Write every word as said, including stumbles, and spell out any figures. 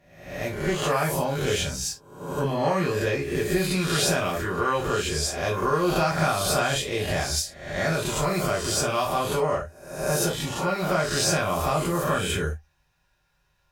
Quick-dry foam cushions. For Memorial Day, get fifteen percent off your Burrow purchase at burrow.com slash ACAST and up to twenty-five percent off outdoor. That's up to twenty-five percent off outdoor furniture.